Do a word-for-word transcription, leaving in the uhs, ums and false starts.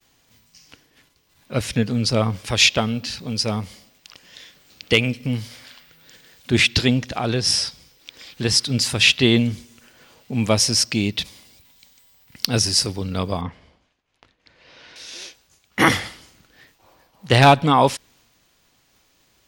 öffnet unser Verstand, unser Denken, durchdringt alles, lässt uns verstehen, um was es geht. Das ist so wunderbar. Der Herr hat mir auf